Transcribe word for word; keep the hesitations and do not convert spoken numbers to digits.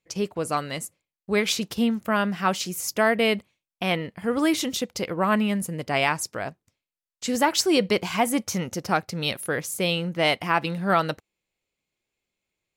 take was on this, where she came from, how she started, and her relationship to Iranians and the diaspora. She was actually a bit hesitant to talk to me at first, saying that having her on the